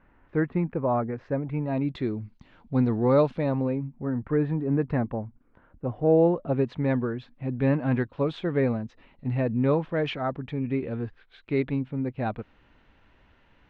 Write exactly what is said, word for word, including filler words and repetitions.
thirteenth of August, seventeen ninety-two, when the royal family were imprisoned in the temple, the whole of its members had been under close surveillance and had no fresh opportunity of escaping from the capital.